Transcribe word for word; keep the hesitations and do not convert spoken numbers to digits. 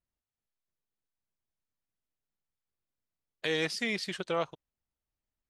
Eh, sí, sí, yo trabajo.